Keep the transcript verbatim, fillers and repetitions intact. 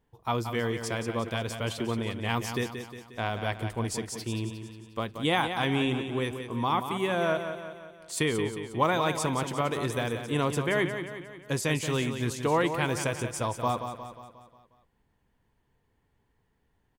I was very excited about that, especially when they announced it uh, back in twenty sixteen. But yeah, I mean, with Mafia two, what I like so much about it is that it, you know, it's a very, essentially, the story kind of sets itself up